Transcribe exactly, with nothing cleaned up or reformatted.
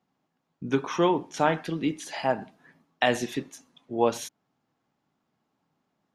The crow tilted its head as if it was